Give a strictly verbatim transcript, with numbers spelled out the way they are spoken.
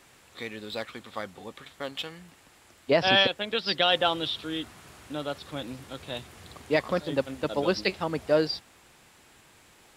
Okay, do those actually provide bullet prevention? Yes. Hey, I think there's a guy down the street. No, that's Quentin. Okay. Yeah, Quentin, the, the ballistic helmet does